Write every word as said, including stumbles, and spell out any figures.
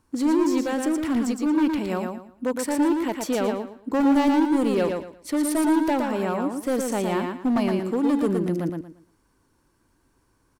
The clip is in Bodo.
जुन जिबाजौ थामजिगु मायथाइयाव बक्सारनि खाथियाव गंगानि बोरियाव चौसानि दावहायाव शेरशाहया हुमायूनखौ लोगो मोनदोंमोन।